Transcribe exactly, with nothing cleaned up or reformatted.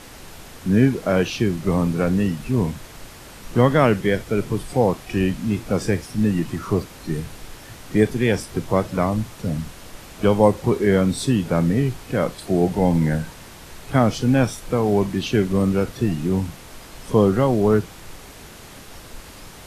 Nu är tjugohundranio. Jag arbetade på ett fartyg nittonhundrasextionio till sjuttio. Det reste på Atlanten. Jag var på ön Sydamerika två gånger. Kanske nästa år blir tjugohundratio. Förra året